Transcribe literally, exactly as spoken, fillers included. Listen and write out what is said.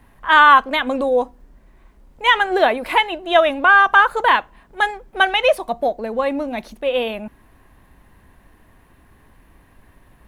อ่าเนี่ยมึงดูเนี่ยมันเหลืออยู่แค่นิดเดียวเองบ้าป้าคือแบบมันมันไม่ได้สกปรกเลยเว้ยมึงอะคิดไปเอง